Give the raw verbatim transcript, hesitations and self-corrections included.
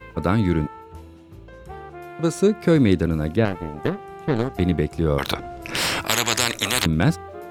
yüründü. Arabası köy meydanına geldiğinde Kelo beni bekliyordu. Arabadan iner inmez